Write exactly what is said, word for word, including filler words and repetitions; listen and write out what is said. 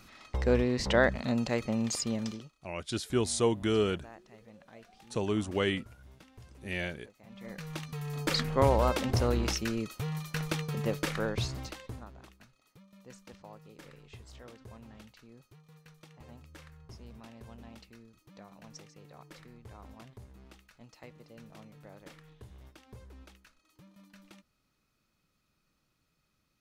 Go to start and type in C M D. Oh, it just feels so good to lose weight. And it, scroll up until you see the first, not that one. This default gateway should start with one ninety-two, I think. See, mine is one ninety-two dot one sixty-eight dot two dot one, and type it in on your browser.